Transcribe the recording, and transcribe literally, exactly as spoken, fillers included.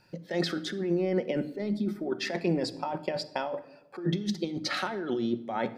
Thanks for tuning in, and thank you for checking this podcast out, produced entirely by